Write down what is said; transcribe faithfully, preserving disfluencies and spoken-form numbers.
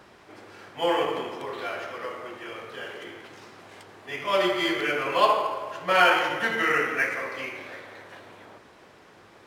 Monotonforgás harapodja a terhét. Még alig ébred a nap, s már is dübörögnek a képek.